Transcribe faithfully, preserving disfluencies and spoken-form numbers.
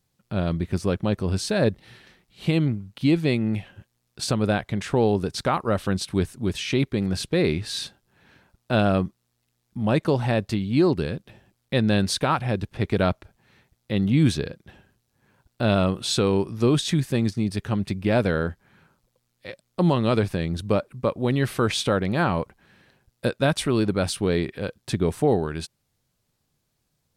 um, because like Michael has said, him giving some of that control that Scott referenced with, with shaping the space, uh, Michael had to yield it, and then Scott had to pick it up and use it. Uh, so those two things need to come together, among other things. But but when you're first starting out, uh, that's really the best way uh, to go forward. Is